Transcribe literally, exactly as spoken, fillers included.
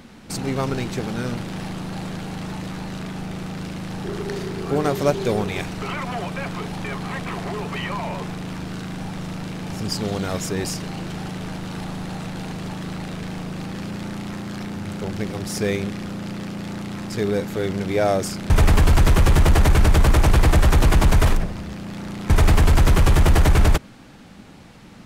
We're ramming each other now. Going out for that Dornier. Since no one else is. Don't think I'm seeing. Too late for even if he has.